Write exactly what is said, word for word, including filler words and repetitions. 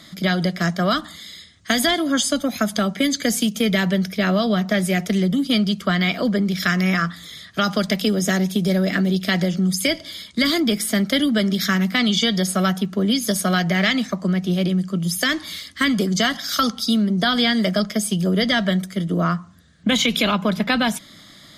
کراو دەکاتەوە. هەزار و هەشت سەد و هەفتاد و پێنج کەسی تێدا بندکراوە واتە زیاتر لە دوو هێندی توانای ئەو بەندیخانەیە. راپۆرتەکەی وەزارەتی دەرەوەی ئەمریکا دەرنووسێت لە هەندێک سنتەر و بەندیخانەکانی ژێر دەسەڵاتی پۆلیس دەسەڵاتدارانی حکوومەتی هەرێمی کوردستان هەندێک جار خەڵکی منداڵیان لەگەڵ کەسی گەورەدا بەند کردووە. بەشێکی راپۆرتەکە باس